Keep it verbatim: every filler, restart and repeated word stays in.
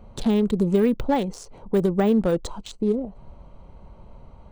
came to the very place where the rainbow touched the earth.